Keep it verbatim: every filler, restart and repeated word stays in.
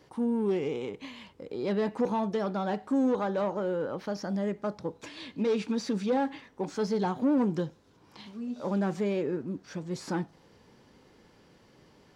coup, et il y avait un courant d'air dans la cour, alors, euh, enfin, ça n'allait pas trop. Mais je me souviens qu'on faisait la ronde. Oui. On avait, euh, j'avais cinq